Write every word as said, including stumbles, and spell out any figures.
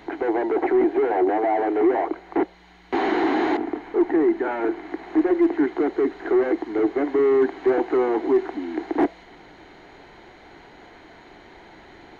November three zero, Long Island, New York. Okay, uh, did I get your suffix correct? November Delta Whiskey.